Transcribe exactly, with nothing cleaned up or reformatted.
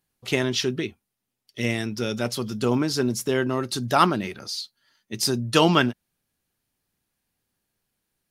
can and should be. And uh, that's what the dome is, and it's there in order to dominate us. It's a domin